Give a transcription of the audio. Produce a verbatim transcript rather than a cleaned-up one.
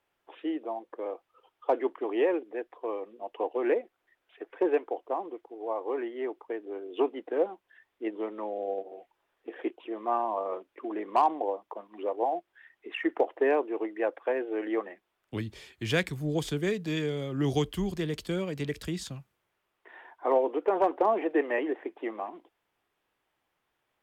Merci donc euh, Radio Pluriel d'être euh, notre relais. C'est très important de pouvoir relayer auprès des auditeurs et de nos, effectivement, euh, tous les membres que nous avons et supporters du rugby à treize lyonnais. Oui. Jacques, vous recevez des, euh, le retour des lecteurs et des lectrices ? Alors, de temps en temps, j'ai des mails, effectivement,